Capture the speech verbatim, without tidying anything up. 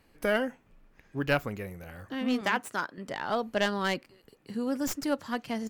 there. We're definitely getting there. I mean, mm. that's not in doubt. But I'm like, who would listen to a podcast